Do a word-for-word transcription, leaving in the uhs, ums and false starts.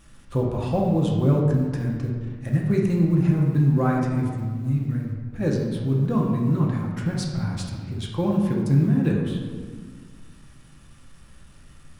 For Pahom was well contented, and everything would have been right if the neighboring peasants would only not have trespassed on his cornfields and meadows.